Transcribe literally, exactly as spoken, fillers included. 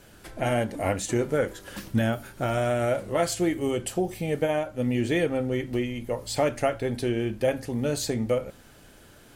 And I'm Stuart Burks. Now, uh, last week we were talking about the museum and we, we got sidetracked into dental nursing, but